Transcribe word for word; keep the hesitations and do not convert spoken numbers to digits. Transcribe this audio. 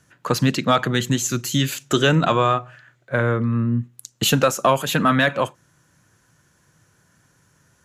Kosmetikmarke bin ich nicht so tief drin, aber ähm, ich finde das auch, ich finde, man merkt auch